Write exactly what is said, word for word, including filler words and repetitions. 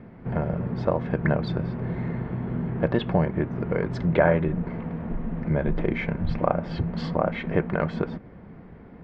uh, self-hypnosis. At this point, it's, it's guided meditation slash, slash hypnosis.